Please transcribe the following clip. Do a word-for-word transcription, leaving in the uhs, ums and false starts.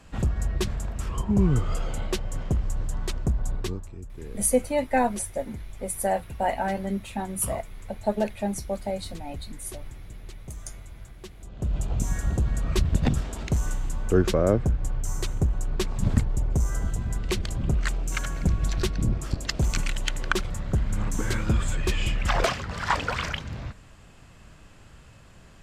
The City of Galveston is served by Island Transit, a public transportation agency. three five.